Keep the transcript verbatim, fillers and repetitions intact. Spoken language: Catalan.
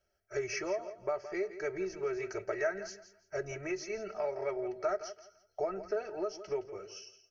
Això va fer que bisbes i capellans animessin els revoltats contra les tropes.